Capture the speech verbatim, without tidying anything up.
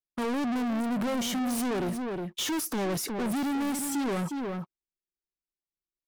В холодном, немигающем взоре чувствовалась уверенная сила.